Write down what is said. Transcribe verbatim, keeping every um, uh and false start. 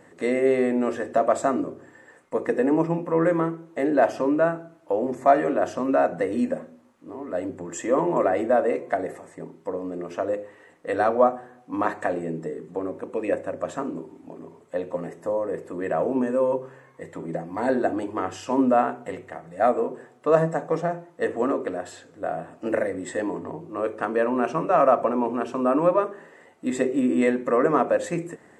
¿Qué nos está pasando? Pues que tenemos un problema en la sonda o un fallo en la sonda de ida, ¿no? La impulsión o la ida de calefacción, por donde nos sale el agua más caliente. Bueno, ¿qué podía estar pasando? Bueno, el conector estuviera húmedo, estuviera mal la misma sonda, el cableado. Todas estas cosas es bueno que las, las revisemos, ¿no? No es cambiar una sonda, ahora ponemos una sonda nueva y, se, y, y el problema persiste.